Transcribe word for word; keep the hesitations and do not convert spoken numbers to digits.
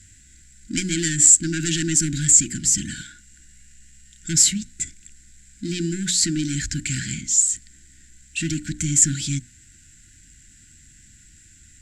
Mais Nélas ne m'avait jamais embrassé comme cela. Ensuite, les mots se mêlèrent aux caresses. Je l'écoutais sans rien